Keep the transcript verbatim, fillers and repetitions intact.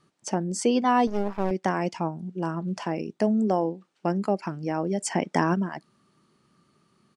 陳師奶要去大棠欖堤東路搵個朋友一齊打麻